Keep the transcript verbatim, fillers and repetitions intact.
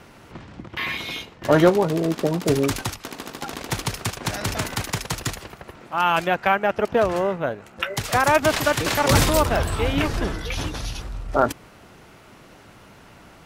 Onde eu morri, aí tem muita gente. Ah, minha cara me atropelou, velho. Caralho, a velocidade que o cara matou, velho. Que isso? Ah.